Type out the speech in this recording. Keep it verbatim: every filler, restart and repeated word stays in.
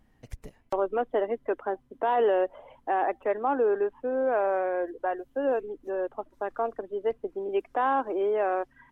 Heureusement, c'est le risque principal. Euh, actuellement, le, le feu, euh, bah, le feu de trois cent cinquante, comme je disais, c'est dix mille hectares et euh,